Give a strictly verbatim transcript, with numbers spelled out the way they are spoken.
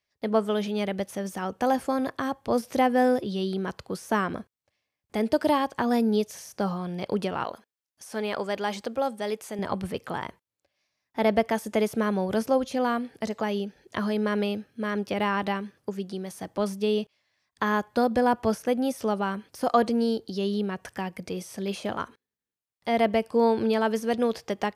Nebo vyloženě Rebece vzal telefon a pozdravil její matku sám. Tentokrát ale nic z toho neudělal. Sonia uvedla, že to bylo velice neobvyklé. Rebeka se tedy s mámou rozloučila, řekla jí: ahoj mami, mám tě ráda, uvidíme se později. A to byla poslední slova, co od ní její matka kdy slyšela. Rebeku měla vyzvednout teta,